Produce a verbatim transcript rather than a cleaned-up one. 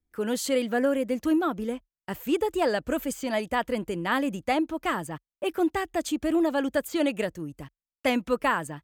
Conoscere il valore del tuo immobile? Affidati alla professionalità trentennale di Tempo Casa e contattaci per una valutazione gratuita. Tempo Casa,